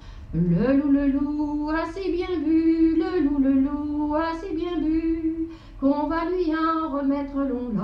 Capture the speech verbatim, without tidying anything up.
Le loup, le loup a si bien bu, le loup, le loup a si bien bu, qu'on va lui en remettre long.